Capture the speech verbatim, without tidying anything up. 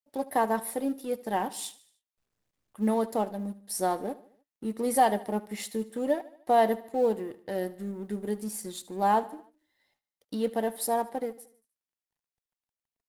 placada à frente e atrás, que não a torna muito pesada, e utilizar a própria estrutura para pôr uh, do, dobradiças de lado e a parafusar à parede.